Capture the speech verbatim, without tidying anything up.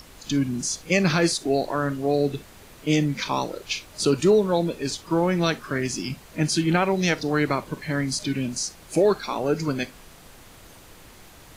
students in high school are enrolled in college. So dual enrollment is growing like crazy. And so you not only have to worry about preparing students for college when they